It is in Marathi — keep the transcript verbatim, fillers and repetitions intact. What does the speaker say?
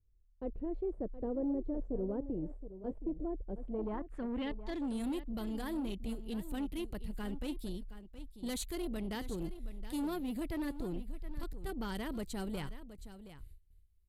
अठराशे सत्तावन्नच्या सुरुवातीस अस्तित्वात असलेल्या चौऱ्याहत्तर नियमित बंगाल नेटिव्ह इन्फंट्री पथकांपैकी लष्करी बंडातून किंवा विघटनातून फक्त बारा बचावल्या.